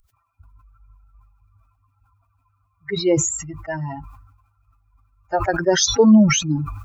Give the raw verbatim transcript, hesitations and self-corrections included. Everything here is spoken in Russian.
Грязь святая. Да тогда что нужно?